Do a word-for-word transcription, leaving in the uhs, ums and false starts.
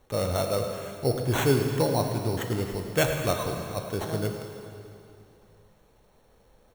för det här. Och dessutom att vi då skulle få deflation, att det skulle